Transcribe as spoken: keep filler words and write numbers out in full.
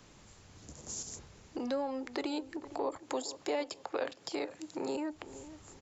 дом три корпус пять квартиры нет